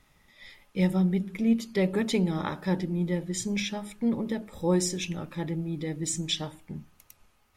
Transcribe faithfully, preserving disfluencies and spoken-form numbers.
Er war Mitglied der Göttinger Akademie der Wissenschaften und der Preußischen Akademie der Wissenschaften.